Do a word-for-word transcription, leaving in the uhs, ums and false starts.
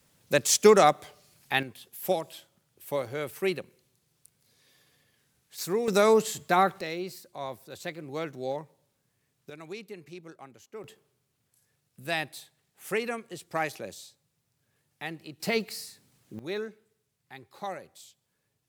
that stood up and fought for her freedom. Through those dark days of the Second World War, the Norwegian people understood that freedom is priceless, and it takes will and courage